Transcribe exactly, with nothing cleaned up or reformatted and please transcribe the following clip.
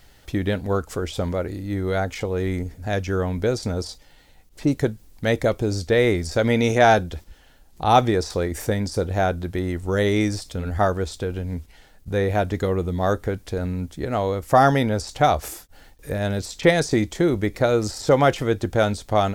You didn't work for somebody. You actually had your own business. He could make up his days. I mean, he had obviously things that had to be raised and harvested, and they had to go to the market. And, you know, farming is tough. And it's chancy, too, because so much of it depends upon